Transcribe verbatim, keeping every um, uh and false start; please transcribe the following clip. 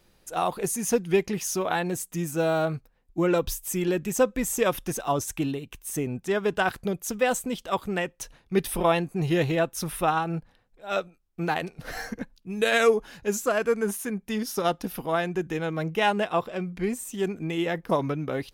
Auch, es ist halt wirklich so eines dieser Urlaubsziele, die so ein bisschen auf das ausgelegt sind. Ja, wir dachten uns, wäre es nicht auch nett, mit Freunden hierher zu fahren? Äh, nein. No, es sei denn, es sind die Sorte Freunde, denen man gerne auch ein bisschen näher kommen möchte.